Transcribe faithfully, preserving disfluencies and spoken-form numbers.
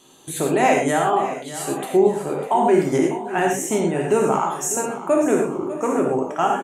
Le Soleil, hein, qui se trouve en Bélier, un signe de Mars, comme le, comme le vôtre. Hein.